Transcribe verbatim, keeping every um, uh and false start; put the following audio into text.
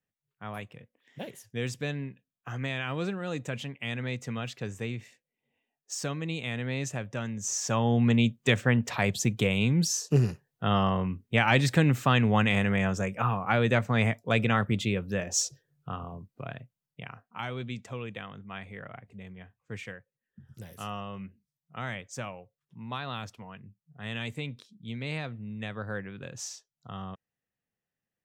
I like it. Nice. There's been, oh man, I wasn't really touching anime too much because they've, so many animes have done so many different types of games. Mm-hmm. Um, yeah, I just couldn't find one anime. I was like, oh, I would definitely ha- like an R P G of this. Um, but yeah, I would be totally down with My Hero Academia for sure. Nice. Um, all right, so my last one, and I think you may have never heard of this. Um,